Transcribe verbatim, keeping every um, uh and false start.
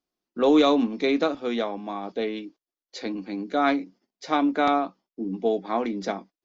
老友唔記得去油麻地晴平街參加緩步跑練習